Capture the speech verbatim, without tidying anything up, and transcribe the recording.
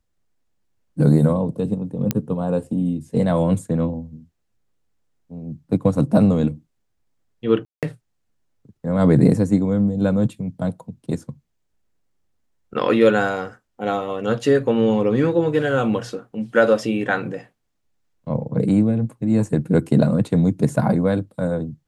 Lo que no estoy haciendo últimamente es tomar así cena o once, no. Mm, Estoy como saltándomelo. ¿Y por No me apetece así comerme en la noche un pan con queso. No, yo a la, a la noche como lo mismo como que en el almuerzo, un plato así grande. O igual podría ser, pero es que la noche es muy pesada igual para